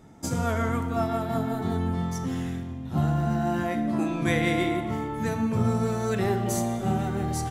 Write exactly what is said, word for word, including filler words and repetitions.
Servants, I who made the moon and stars.